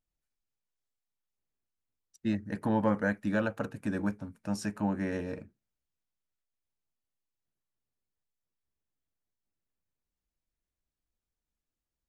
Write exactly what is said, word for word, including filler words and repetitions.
Sí, es como para practicar las partes que te cuestan. Entonces, como que,